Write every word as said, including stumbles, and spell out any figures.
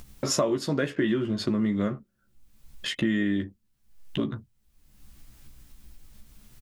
A saúde são dez períodos, né, se eu não me engano. Acho que... Tudo.